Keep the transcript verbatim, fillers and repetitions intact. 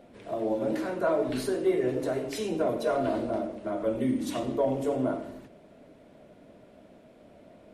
啊，我们看到以色列人在进到迦南那那个旅程当中呢，